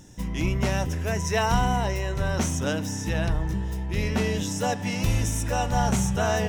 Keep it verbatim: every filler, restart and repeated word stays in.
И нет хозяина совсем, и лишь записка на столе.